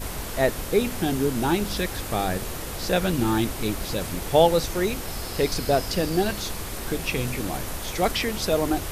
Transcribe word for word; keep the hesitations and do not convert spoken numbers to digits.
at eight hundred, nine six five, seven nine eight seven. Call is free, takes about ten minutes, could change your life. Structured Settlement